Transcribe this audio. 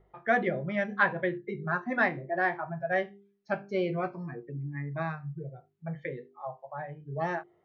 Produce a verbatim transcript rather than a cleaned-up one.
ก็เดี๋ยวไม่งั้นอาจจะไปติดมาร์กให้ใหม่เลยก็ได้ครับมันจะได้ชัดเจนว่าตรงไหนเป็นยังไงบ้างเผื่อแบบมันเฟดออกไปหรือว่า